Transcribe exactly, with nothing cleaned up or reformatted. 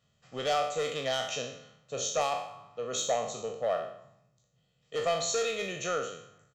without taking action to stop the responsible party. If I'm sitting in New Jersey